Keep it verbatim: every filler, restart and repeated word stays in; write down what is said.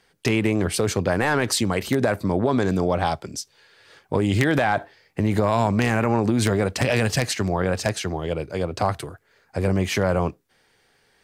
dating or social dynamics, you might hear that from a woman, and then what happens? Well, you hear that and you go, oh man, I don't want to lose her. I got to, te- I got to text her more. I got to text her more. I got to, I got to talk to her. I got to make sure I don't